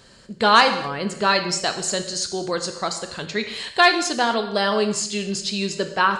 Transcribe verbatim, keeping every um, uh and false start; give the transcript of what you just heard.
guidelines, guidance that was sent to school boards across the country, guidance about allowing students to use the bathroom